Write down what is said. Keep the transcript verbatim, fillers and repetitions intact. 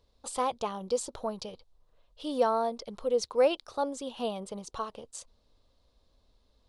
sat down disappointed. He yawned and put his great clumsy hands in his pockets.